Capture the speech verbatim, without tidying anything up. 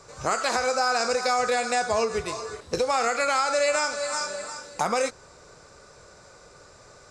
රට හැර දාලා ඇමරිකාවට යන්නේ නැහැ පවුල් පිටින්. එතුමා රටට ආදරේ නම් ඇමරිකාව